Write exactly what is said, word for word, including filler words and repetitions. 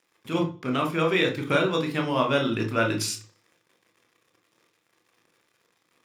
grupperna, för jag vet ju själv att det kan vara väldigt, väldigt